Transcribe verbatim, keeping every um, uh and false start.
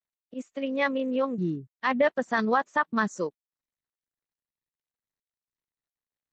Istrinya Min Yonggi. Ada pesan WhatsApp masuk.